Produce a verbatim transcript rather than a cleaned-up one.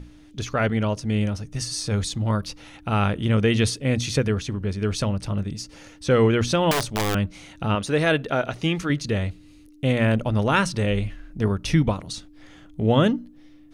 describing it all to me, and I was like, this is so smart. Uh, you know, they just, and she said they were super busy. They were selling a ton of these. So they were selling all this wine. Um, so they had a, a theme for each day. And on the last day, there were two bottles. One